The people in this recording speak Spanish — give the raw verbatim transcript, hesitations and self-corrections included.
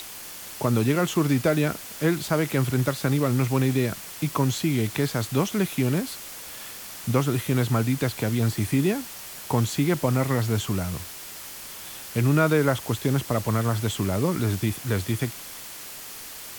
Cuando llega al sur de Italia, él sabe que enfrentarse a Aníbal no es buena idea y consigue que esas dos legiones, dos legiones malditas que había en Sicilia, consigue ponerlas de su lado. En una de las cuestiones para ponerlas de su lado les, di- les dice